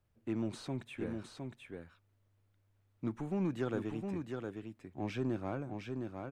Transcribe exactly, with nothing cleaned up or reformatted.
est mon sanctuaire. Mon sanctuaire. Nous pouvons nous dire la nous vérité. Nous dire la vérité. En général, en général,